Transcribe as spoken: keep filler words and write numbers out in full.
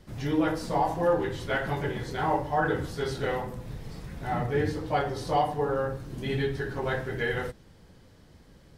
Julex Software, which that company is now a part of Cisco. Uh, they supplied the software needed to collect the data